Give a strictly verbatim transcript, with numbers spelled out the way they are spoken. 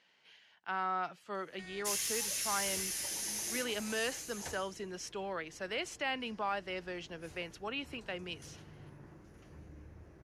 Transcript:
uh, for a year or two to try and really immerse themselves in the story. So they're standing by their version of events. What do you think they miss?